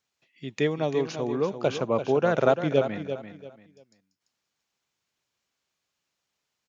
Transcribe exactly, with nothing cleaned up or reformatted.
I té una dolça olor que s'evapora ràpidament.